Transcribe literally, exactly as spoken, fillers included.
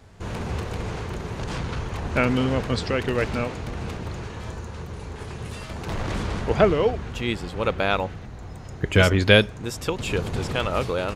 I'm moving up my striker right now. Oh, hello! Jesus, what a battle. Good job, this, he's dead. This tilt shift is kind of ugly. I